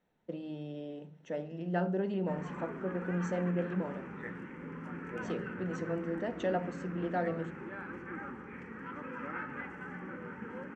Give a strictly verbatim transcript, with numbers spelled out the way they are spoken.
Cioè il- l'albero di limone si fa proprio con i semi del limone. Sì, quindi secondo te c'è la possibilità che mi